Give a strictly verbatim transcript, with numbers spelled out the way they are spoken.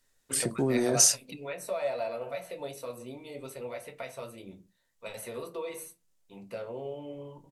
Porque Fico é nessa. relação que não é só ela, ela não vai ser mãe sozinha e você não vai ser pai sozinho. Vai ser os dois. Então,